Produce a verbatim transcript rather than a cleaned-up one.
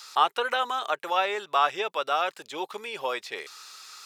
આંતરડામાં અટવાયેલ બાહ્ય પદાર્થ જોખમી હોય છે.